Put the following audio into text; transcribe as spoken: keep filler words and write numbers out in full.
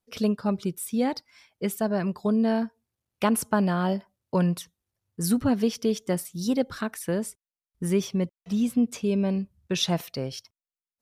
klingt kompliziert, ist aber im Grunde ganz banal und super wichtig, dass jede Praxis sich mit diesen Themen beschäftigt.